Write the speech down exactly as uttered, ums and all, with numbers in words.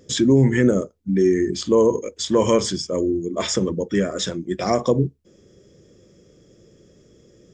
يرسلوهم هنا لسلو سلو هورسز او الاحصنه البطيئه عشان يتعاقبوا.